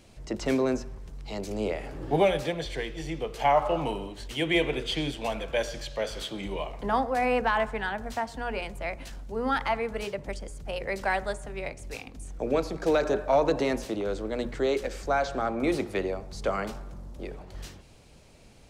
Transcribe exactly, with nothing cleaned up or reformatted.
to Timberland's hands in the air. We're going to demonstrate easy but powerful moves. You'll be able to choose one that best expresses who you are. Don't worry about if you're not a professional dancer. We want everybody to participate, regardless of your experience. And once we've collected all the dance videos, we're going to create a flash mob music video starring you.